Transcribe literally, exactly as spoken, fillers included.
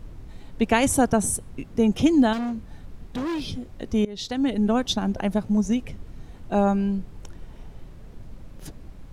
begeistert, dass den Kindern durch die Stämme in Deutschland einfach Musik ähm,